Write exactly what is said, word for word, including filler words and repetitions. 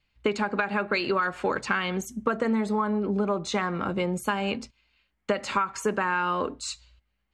They talk about how great you are four times, but then there's one little gem of insight that talks about